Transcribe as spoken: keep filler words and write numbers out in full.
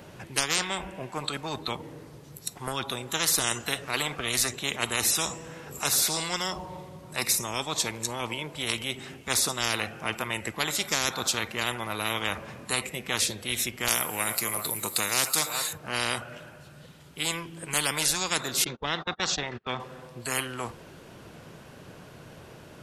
Daremo un contributo molto interessante alle imprese che adesso assumono ex novo, cioè nuovi impieghi, personale altamente qualificato, cioè che hanno una laurea tecnica, scientifica o anche un, un dottorato, eh, in, nella misura del cinquanta per cento dello